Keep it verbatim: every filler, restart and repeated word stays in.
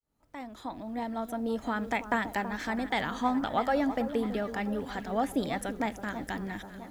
แต่งของโรงแรมเราจะมีความแตกต่างกันนะคะในแต่ละห้องแต่ว่าก็ยังเป็นธีมเดียวกันอยู่ค่ะแต่ว่าสีอาจจะแตกต่างกันนะคะ